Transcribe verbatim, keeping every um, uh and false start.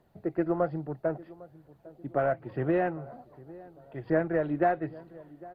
que es lo más importante, y para que se vean, que sean realidades